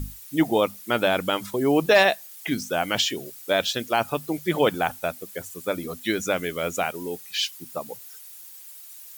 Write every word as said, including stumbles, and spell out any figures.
nyugodt mederben folyó, de küzdelmes jó versenyt láthattunk. Ti hogy láttátok ezt az Elliott győzelmével záruló kis futamot?